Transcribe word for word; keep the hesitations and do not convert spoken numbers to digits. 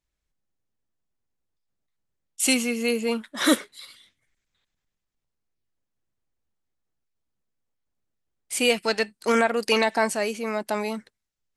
Sí, sí, sí, sí. Sí, después de una rutina cansadísima también.